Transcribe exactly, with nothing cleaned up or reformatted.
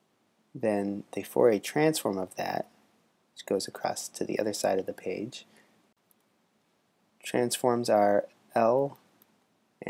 then the Fourier transform of that, which goes across to the other side of the page, transforms our L